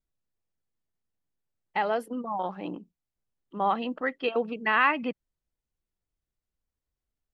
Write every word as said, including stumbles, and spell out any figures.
Elas morrem. Morrem porque o vinagre